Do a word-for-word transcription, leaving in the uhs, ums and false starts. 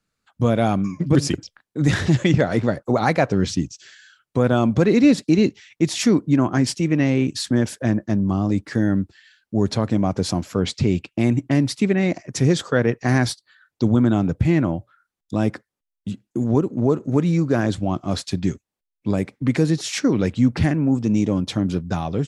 But um, but, receipts. Yeah, right. Well, I got the receipts. But um, but it is it is it's true. You know, I Stephen A. Smith and and Molly Qerim were talking about this on First Take, and and Stephen A., to his credit, asked the women on the panel, like, what what what do you guys want us to do? Like, because it's true, like you can move the needle in terms of dollars.